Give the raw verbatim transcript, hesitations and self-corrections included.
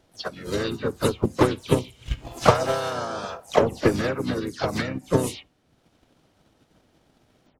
a nivel de presupuesto para obtener medicamentos